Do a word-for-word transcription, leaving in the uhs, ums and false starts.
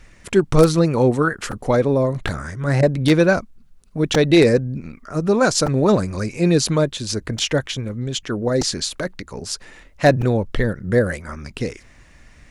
After puzzling over it for quite a long time, I had to give it up, which I did, the less unwillingly, inasmuch as the construction of Mister Weiss's spectacles had no apparent bearing on the case.